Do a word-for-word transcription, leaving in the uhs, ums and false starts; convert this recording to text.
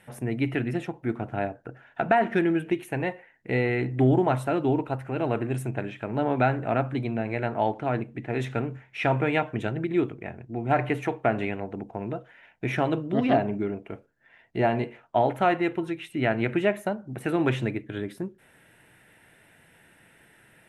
karşısına getirdiyse çok büyük hata yaptı. Ha, belki önümüzdeki sene e, doğru maçlarda doğru katkıları alabilirsin Talisca'nın ama ben Arap Ligi'nden gelen altı aylık bir Talisca'nın şampiyon yapmayacağını biliyordum yani. Bu herkes çok bence yanıldı bu konuda. Ve şu anda Hı bu hı. yani görüntü. Yani altı ayda yapılacak iş değil. Yani yapacaksan sezon başında getireceksin.